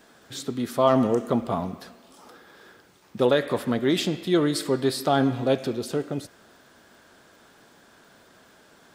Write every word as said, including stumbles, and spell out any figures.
used to be far more compound. The lack of migration theories for this time led to the circumstance